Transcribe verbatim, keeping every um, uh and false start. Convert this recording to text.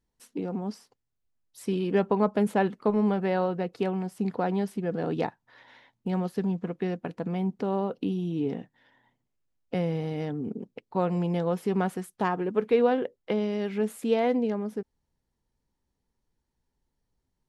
Digamos, si me pongo a pensar cómo me veo de aquí a unos cinco años, y me veo ya, digamos, en mi propio departamento y eh, em, con mi negocio más estable, porque igual eh, recién, digamos,